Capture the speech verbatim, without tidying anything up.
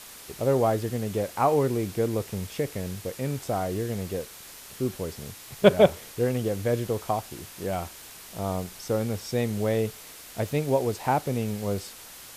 Otherwise, you're going to get outwardly good-looking chicken, but inside you're going to get food poisoning. Yeah. You're going to get vegetal coffee. Yeah. Um, so in the same way, I think what was happening was